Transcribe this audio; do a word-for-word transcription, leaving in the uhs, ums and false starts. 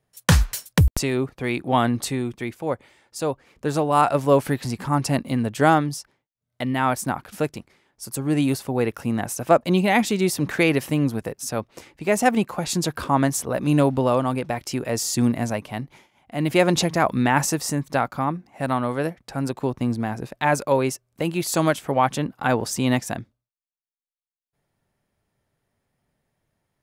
Two, three, one, two, three, four. So there's a lot of low frequency content in the drums, and now it's not conflicting. So it's a really useful way to clean that stuff up. And you can actually do some creative things with it. So if you guys have any questions or comments, let me know below and I'll get back to you as soon as I can. And if you haven't checked out massive synth dot com, head on over there. Tons of cool things, Massive. As always, thank you so much for watching. I will see you next time.